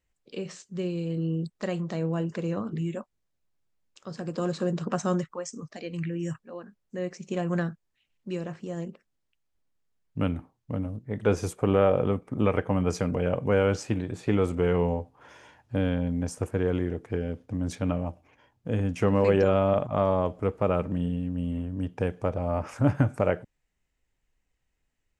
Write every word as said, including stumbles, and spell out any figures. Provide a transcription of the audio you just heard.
Es del treinta igual, creo, el libro. O sea que todos los eventos que pasaron después no estarían incluidos, pero bueno, debe existir alguna biografía de él. Bueno, bueno, eh, gracias por la, la- la recomendación. Voy a, voy a ver si, si los veo eh, en esta feria del libro que te mencionaba. Eh, yo me voy Perfecto. a, a preparar mi, mi, mi té para, para